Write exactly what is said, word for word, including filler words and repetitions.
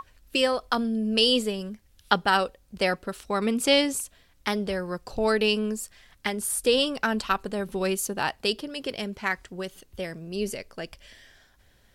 feel amazing about their performances and their recordings and staying on top of their voice so that they can make an impact with their music. Like,